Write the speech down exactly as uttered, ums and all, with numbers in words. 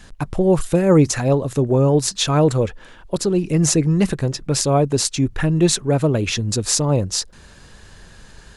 a poor fairy tale of the world's childhood, utterly insignificant beside the stupendous revelations of science.